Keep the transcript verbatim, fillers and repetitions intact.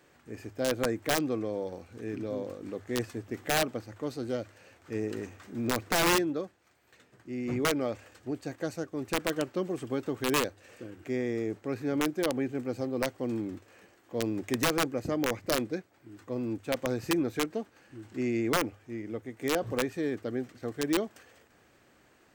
eh, se está erradicando lo, eh, lo, lo que es este, carpa, esas cosas ya eh, no está habiendo. Y bueno, muchas casas con chapa de cartón, por supuesto agujereas, claro. que próximamente vamos a ir reemplazándolas con, con que ya reemplazamos bastante, mm. con chapas de zinc, ¿no es cierto? Mm. Y bueno, y lo que queda por ahí se, también se agujereó.